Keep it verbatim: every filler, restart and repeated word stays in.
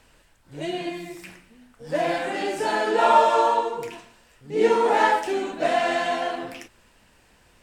If there is a load you have to bear,